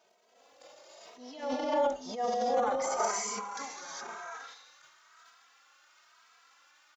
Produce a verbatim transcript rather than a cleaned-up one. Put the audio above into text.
Я Максим.